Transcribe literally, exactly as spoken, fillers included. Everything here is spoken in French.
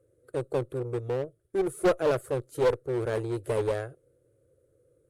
un contournement une fois à la frontière pour rallier Gaïa.